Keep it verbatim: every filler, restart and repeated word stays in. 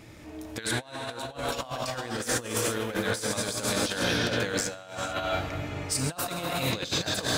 There's one, there's one commentary that's played through, and there's some other stuff in German, but there's, uh, there's nothing in English. That's